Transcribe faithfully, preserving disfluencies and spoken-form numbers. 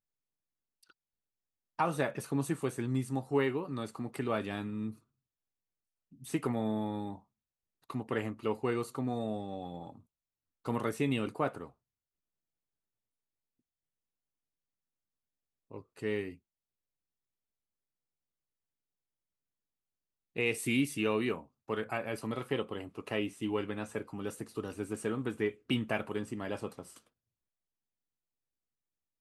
Ah, o sea, es como si fuese el mismo juego, no es como que lo hayan, sí, como, como por ejemplo juegos como, como Resident Evil cuatro. Ok. Eh, sí, sí, obvio. Por, a, a eso me refiero, por ejemplo, que ahí sí vuelven a hacer como las texturas desde cero en vez de pintar por encima de las otras.